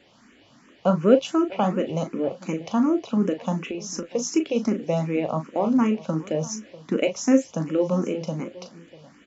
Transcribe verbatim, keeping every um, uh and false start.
A virtual private network can tunnel through the country's sophisticated barrier of online filters to access the global internet.